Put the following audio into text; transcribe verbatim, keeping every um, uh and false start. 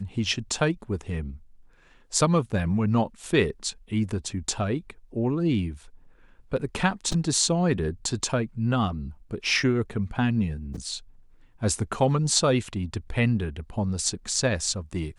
he should take with him. Some of them were not fit either to take or leave, but the captain decided to take none but sure companions, as the common safety depended upon the success of the